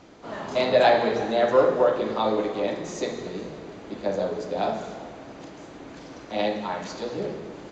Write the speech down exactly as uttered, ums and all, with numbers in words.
and that I would never work in Hollywood again simply because I was deaf, and I'm still here.